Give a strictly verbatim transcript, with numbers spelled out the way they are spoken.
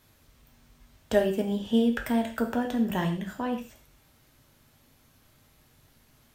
Doeddwn i heb gael gwybod am rain chwaith.